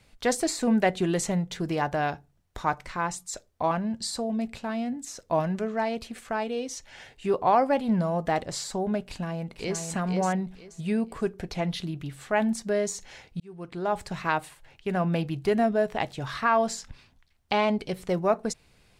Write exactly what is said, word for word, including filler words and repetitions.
Just assume that you listen to the other podcasts on soulmate clients on Variety Fridays. You already know that a soulmate client, client is someone is, is, you could potentially be friends with. You would love to have, you know, maybe dinner with at your house. And if they work with